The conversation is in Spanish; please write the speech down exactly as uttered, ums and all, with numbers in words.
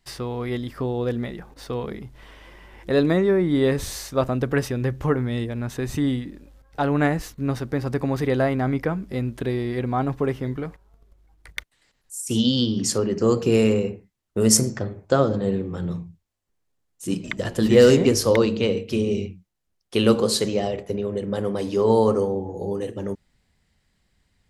soy el hijo del medio, soy el del medio y es bastante presión de por medio. No sé si alguna vez, no sé, pensaste cómo sería la dinámica entre hermanos, por ejemplo. Sí, sobre todo que me hubiese encantado tener hermano. Sí, hasta el día de hoy Sí, pienso, hoy qué, qué, qué loco sería haber tenido un hermano mayor o, o un hermano.